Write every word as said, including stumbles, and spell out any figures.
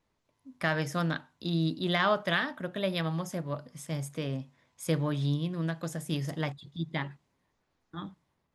cabezona. Y, y la otra, creo que le llamamos cebo- ce- este, cebollín, una cosa así, o sea, la chiquita, ¿no?